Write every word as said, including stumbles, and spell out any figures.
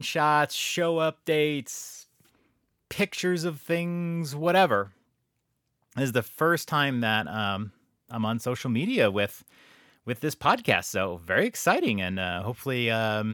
shots, show updates, pictures of things, whatever. This is the first time that um, I'm on social media with with this podcast, so very exciting, and uh, hopefully um,